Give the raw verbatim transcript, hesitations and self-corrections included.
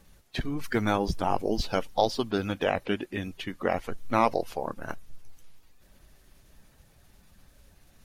Two of Gamel's novels have also been adapted into graphic novel format.